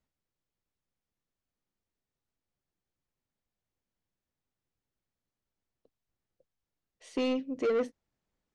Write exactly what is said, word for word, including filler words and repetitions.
Sí, tienes